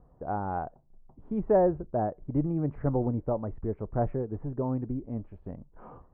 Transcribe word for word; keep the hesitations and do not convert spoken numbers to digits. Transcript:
Uh, he says that he didn't even tremble when he felt my spiritual pressure. This is going to be interesting.